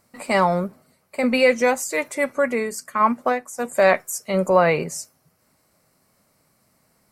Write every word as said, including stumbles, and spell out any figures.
A kiln can be adjusted to produce complex effects in glaze.